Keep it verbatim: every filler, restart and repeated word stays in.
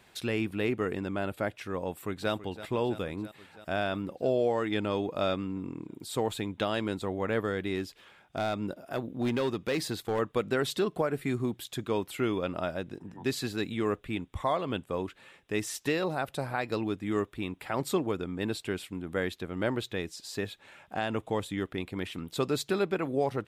slave labor in the manufacture of, for example, clothing, um, or, you know, um, sourcing diamonds or whatever it is. Um, we know the basis for it, but there are still quite a few hoops to go through. And I, this is the European Parliament vote. They still have to haggle with the European Council, where the ministers from the various different member states sit, and, of course, the European Commission. So there's still a bit of water